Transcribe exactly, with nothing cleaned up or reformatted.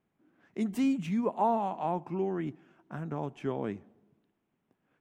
Indeed, you are our glory and our joy.